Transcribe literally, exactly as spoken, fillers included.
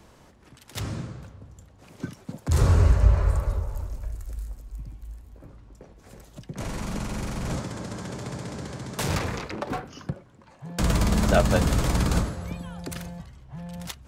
Dapat.